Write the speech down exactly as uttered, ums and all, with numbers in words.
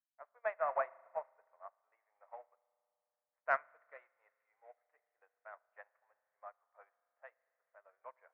As we made our way to the hospital after leaving the Holborn, Stamford gave me a few more particulars about the gentleman whom I proposed to take as a fellow lodger.